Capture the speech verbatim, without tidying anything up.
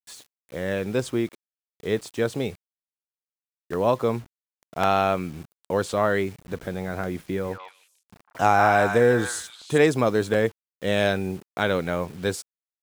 And this week, it's just me. You're welcome. Um, or sorry, depending on how you feel. Uh, there's today's Mother's Day, and I don't know. This